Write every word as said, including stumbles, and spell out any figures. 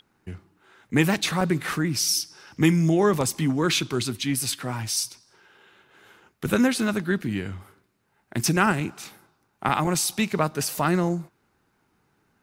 you. May that tribe increase. May more of us be worshipers of Jesus Christ. But then there's another group of you. And tonight, I want to speak about this final